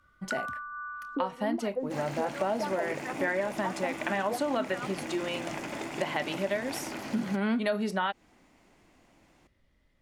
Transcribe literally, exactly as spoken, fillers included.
Authentic. Authentic. We love that buzzword. Very authentic. And I also love that he's doing the heavy hitters. Mm-hmm. You know, he's not